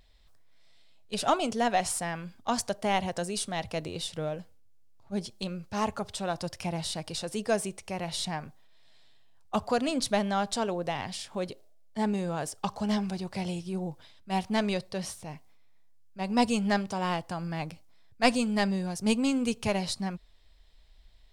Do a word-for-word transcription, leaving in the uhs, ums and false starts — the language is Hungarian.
És amint leveszem azt a terhet az ismerkedésről, hogy én párkapcsolatot keresek, és az igazit keresem, akkor nincs benne a csalódás, hogy nem ő az, akkor nem vagyok elég jó, mert nem jött össze, meg megint nem találtam meg, megint nem ő az, még mindig keresnem.